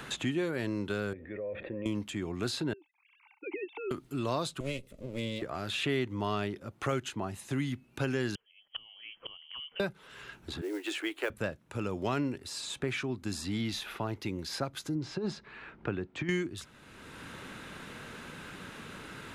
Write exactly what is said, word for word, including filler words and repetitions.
Studio, and uh, good afternoon to your listeners. Last week, we I shared my approach, my three pillars. So let me just recap that. Pillar one is special disease-fighting substances. Pillar two is